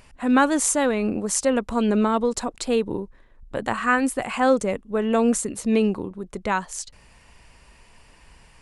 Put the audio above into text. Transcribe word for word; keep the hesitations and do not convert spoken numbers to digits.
Her mother's sewing was still upon the marble-top table, but the hands that held it were long since mingled with the dust.